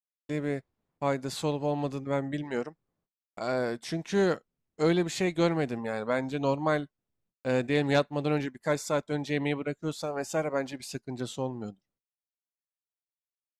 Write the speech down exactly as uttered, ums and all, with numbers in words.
bir faydası olup olmadığını ben bilmiyorum. Eee, çünkü öyle bir şey görmedim yani. Bence normal e, diyelim yatmadan önce birkaç saat önce yemeği bırakıyorsan vesaire bence bir sakıncası olmuyordur.